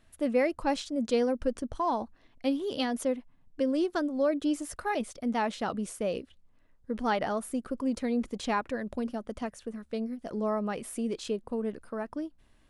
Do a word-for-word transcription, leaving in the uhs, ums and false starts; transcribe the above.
It's the very question the jailer put to Paul, and he answered, "Believe on the Lord Jesus Christ, and thou shalt be saved," replied Elsie, quickly turning to the chapter and pointing out the text with her finger that Laura might see that she had quoted it correctly.